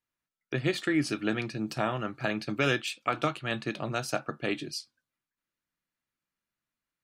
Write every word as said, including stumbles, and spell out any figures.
The histories of Lymington Town and Pennington Village are documented on their separate pages.